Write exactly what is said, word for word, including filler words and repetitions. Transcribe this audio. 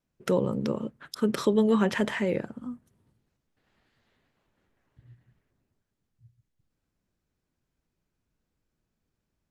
多伦多了，和和温哥华差太远了。